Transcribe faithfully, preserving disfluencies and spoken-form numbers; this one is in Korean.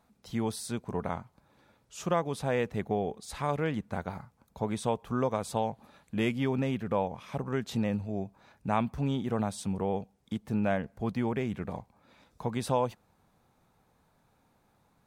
디오스구로라. 수라구사에 대고 사흘을 있다가 거기서 둘러가서 레기온에 이르러 하루를 지낸 후 남풍이 일어났으므로 이튿날 보디올에 이르러 거기서